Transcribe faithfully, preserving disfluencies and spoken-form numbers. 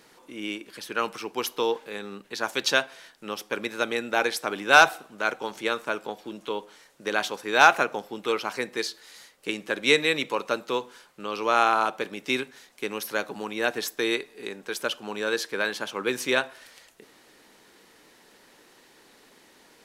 y gestionar un presupuesto en esa fecha nos permite también dar estabilidad, dar confianza al conjunto de la sociedad, al conjunto de los agentes que intervienen y, por tanto, nos va a permitir que nuestra comunidad esté entre estas comunidades que dan esa solvencia